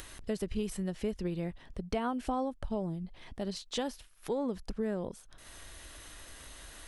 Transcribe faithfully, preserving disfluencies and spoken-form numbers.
There's a piece in the fifth reader, The Downfall of Poland, that is just full of thrills.